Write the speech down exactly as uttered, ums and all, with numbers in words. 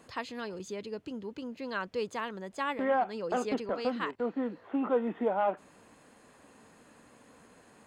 他身上有一些这个病毒病菌啊，对家里面的家人可能有一些这个危害。就是吃个一些哈。